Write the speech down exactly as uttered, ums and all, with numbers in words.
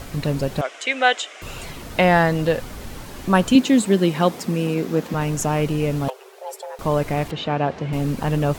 Sometimes I talk too much. And my teachers really helped me with my anxiety, and like Mister McCulloch, I have to shout out to him. I don't know if